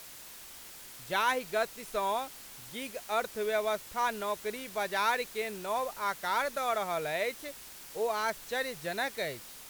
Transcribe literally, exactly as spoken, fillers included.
जाहि गतिसँ गिग अर्थव्यवस्था नौकरी बजारकेँ नव आकार दऽ रहल अछि ओ आश्चर्यजनक अछि।